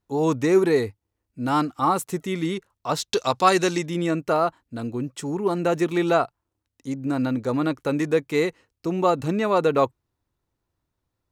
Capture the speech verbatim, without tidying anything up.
ಓ ದೇವ್ರೇ! ನಾನ್ ಆ ಸ್ಥಿತಿಲಿ ಅಷ್ಟ್ ಅಪಾಯ್ದಲ್ಲಿದೀನಿ ಅಂತ ನಂಗೊಂಚೂರೂ ಅಂದಾಜಿರ್ಲಿಲ್ಲ. ಇದ್ನ ನನ್ ಗಮನಕ್ ತಂದಿದ್ದಕ್ಕೆ ತುಂಬಾ ಧನ್ಯವಾದ, ಡಾಕ್.